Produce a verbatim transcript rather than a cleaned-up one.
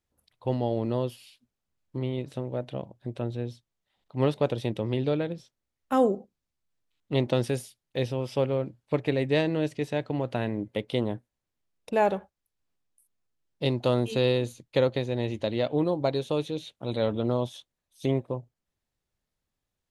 como unos mil, son cuatro, entonces, como unos cuatrocientos mil dólares. Au. Entonces, eso solo, porque la idea no es que sea como tan pequeña. Claro. Sí. Entonces, creo que se necesitaría uno, varios socios, alrededor de unos cinco.